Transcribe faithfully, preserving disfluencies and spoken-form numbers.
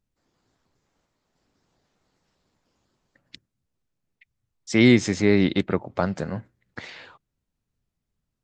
Sí, sí, sí, y, y preocupante, ¿no?